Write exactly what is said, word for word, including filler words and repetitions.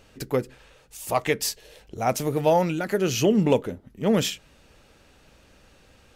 tekort. Fuck it. Laten we gewoon lekker de zon blokken. Jongens.